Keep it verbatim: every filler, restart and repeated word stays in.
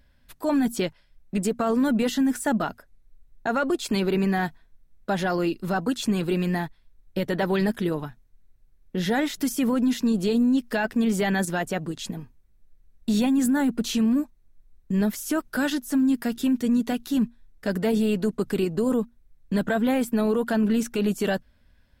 В комнате, где полно бешеных собак. А в обычные времена, пожалуй, в обычные времена это довольно клёво. Жаль, что сегодняшний день никак нельзя назвать обычным. Я не знаю почему, но всё кажется мне каким-то не таким, когда я иду по коридору, направляясь на урок английской литературы,